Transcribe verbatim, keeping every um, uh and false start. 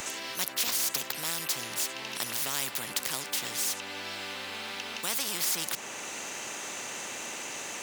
majestic mountains, and vibrant cultures. Whether you seek